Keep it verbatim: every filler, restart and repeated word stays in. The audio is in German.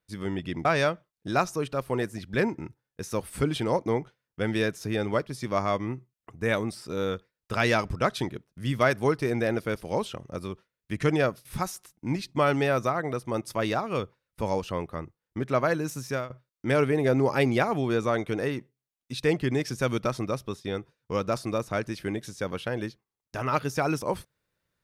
sie wir mir geben. Daher, lasst euch davon jetzt nicht blenden. Ist doch völlig in Ordnung, wenn wir jetzt hier einen Wide Receiver haben, der uns äh, drei Jahre Production gibt. Wie weit wollt ihr in der N F L vorausschauen? Also, wir können ja fast nicht mal mehr sagen, dass man zwei Jahre vorausschauen kann. Mittlerweile ist es ja mehr oder weniger nur ein Jahr, wo wir sagen können, ey, ich denke, nächstes Jahr wird das und das passieren oder das und das halte ich für nächstes Jahr wahrscheinlich. Danach ist ja alles offen.